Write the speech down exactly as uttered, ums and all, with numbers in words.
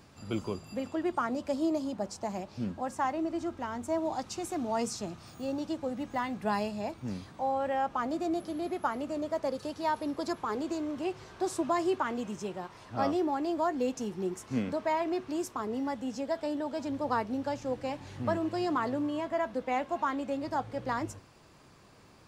बिल्कुल बिल्कुल भी पानी कहीं नहीं बचता है। और सारे मेरे जो प्लांट्स हैं वो अच्छे से मॉइस्ट हैं, ये नहीं कि कोई भी प्लांट ड्राई है। और पानी देने के लिए भी पानी देने का तरीके कि आप इनको जब पानी देंगे तो सुबह ही पानी दीजिएगा, अर्ली मॉर्निंग और लेट इवनिंग्स। दोपहर में प्लीज़ पानी मत दीजिएगा। कई लोग हैं जिनको गार्डनिंग का शौक है पर उनको ये मालूम नहीं है अगर आप दोपहर को पानी देंगे तो आपके प्लांट्स